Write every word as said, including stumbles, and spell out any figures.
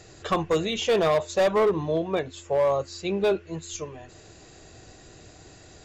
Composition of several movements for a single instrument.